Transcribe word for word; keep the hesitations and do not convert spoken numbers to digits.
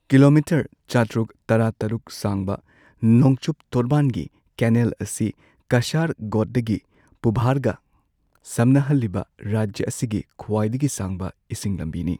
Kilometre ꯆꯥꯇ꯭ꯔꯨꯛ ꯇꯔꯥꯇꯔꯨꯛ ꯁꯥꯡꯕ ꯅꯣꯡꯆꯨꯞ ꯇꯣꯔꯕꯥꯟꯒꯤ ꯀꯦꯅꯦꯜ ꯑꯁꯤ ꯀꯁꯔꯥꯒꯣꯗꯗꯒꯤ ꯄꯨꯚꯥꯔꯒ ꯁꯝꯅꯍꯜꯂꯤꯕ ꯔꯥꯖ꯭ꯌ ꯑꯁꯤꯒꯤ ꯈ꯭ꯋꯥꯏꯗꯒꯤ ꯁꯥꯡꯕ ꯏꯁꯤꯡ ꯂꯝꯕꯤꯅꯤ꯫